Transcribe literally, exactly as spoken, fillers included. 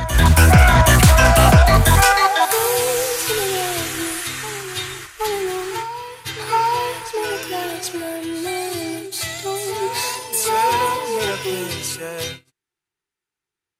Tell me a piece, yeah.